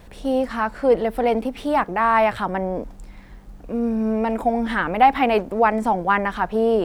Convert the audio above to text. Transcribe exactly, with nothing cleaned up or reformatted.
พี่คะคือ reference ที่พี่อยากได้อะค่ะมันมันคงหาไม่ได้ภายในวันสองวันนะคะพี่